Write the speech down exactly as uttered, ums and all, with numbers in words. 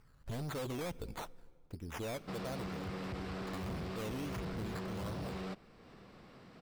Guns are the weapons. The Gazette, the battlefield. Tom, Eddie, please come on.